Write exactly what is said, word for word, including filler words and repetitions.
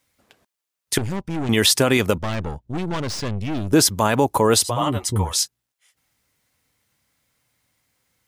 To help you in your study of the Bible, we want to send you this Bible correspondence course.